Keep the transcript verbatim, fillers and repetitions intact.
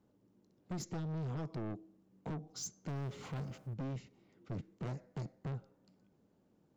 Please tell me how to cook Stir Fried Beef with Black Pepper.